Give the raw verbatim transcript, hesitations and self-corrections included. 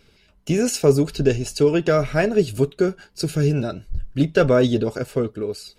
Dieses versuchte der Historiker Heinrich Wuttke zu verhindern, blieb dabei jedoch erfolglos.